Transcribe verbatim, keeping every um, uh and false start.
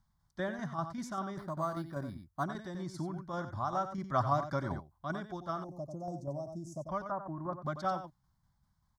તેણે હાથી સામે સવારી કરી અને તેની સૂંઢ પર ભાલાથી પ્રહાર કર્યો અને પોતાનો કચડાઈ જવાથી સફળતાપૂર્વક બચાવ